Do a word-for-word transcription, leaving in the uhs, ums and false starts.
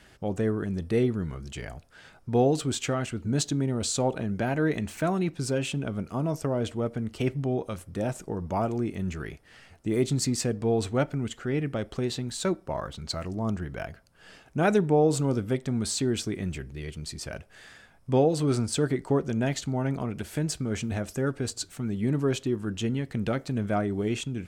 while they were in the day room of the jail. Bowles was charged with misdemeanor assault and battery and felony possession of an unauthorized weapon capable of death or bodily injury. The agency said Bowles' weapon was created by placing soap bars inside a laundry bag. Neither Bowles nor the victim was seriously injured, the agency said. Bowles was in circuit court the next morning on a defense motion to have therapists from the University of Virginia conduct an evaluation to